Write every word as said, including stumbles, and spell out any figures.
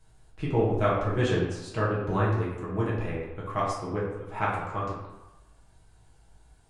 People without provisions started blindly from Winnipeg across the width of half a continent.